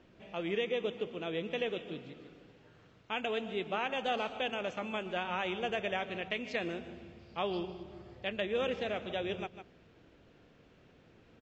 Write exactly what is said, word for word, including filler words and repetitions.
ಅವು ಇರೆಗೆ ಗೊತ್ತುಪ್ಪು ನಾವು ಎಂಕಲೇ ಗೊತ್ತುಜ್ಜಿ ಆಂಡ ಒಂಜಿ ಬಾಲ್ಯದ ಅಪ್ಪೆನಾಲ ಸಂಬಂಧ ಆ ಇಲ್ಲದಾಗಲಿ ಆಪಿನ ಟೆನ್ಷನ್ ಅವು ಎಂಡ ವಿವರಿಸರಾಪುಜ ವಿರ್ನ